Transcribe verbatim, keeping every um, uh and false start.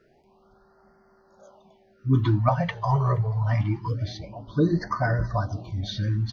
Would the Right Honourable Lady Officer please clarify the concerns